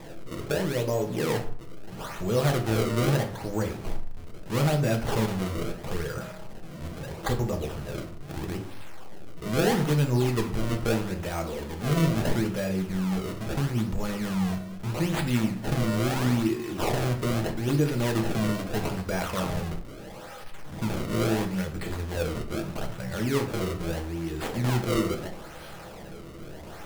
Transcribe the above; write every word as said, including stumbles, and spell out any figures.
Ben, about Will. Will had a good, Will had a great, Will had the episode of his career. Triple double. Will was given the lead to benefit the doubt a little bit. Will was pretty bad. He seems to be blaming, he seems to be really, he doesn't know what he's doing to pick his back up. He's really ignorant because of Will. Are you okay with that? He is. You know,